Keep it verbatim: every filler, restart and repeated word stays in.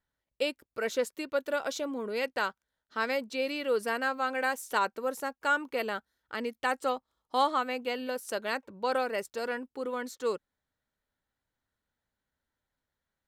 एक प्रशस्तीपत्र अशें म्हणूं येता हांवें जेरी रोझना वांगडा सात वर्सां काम केलां आनी ताचो हो हांवें गेल्लो सगळ्यांत बरो रेस्टॉरंट पुरवण स्टोर.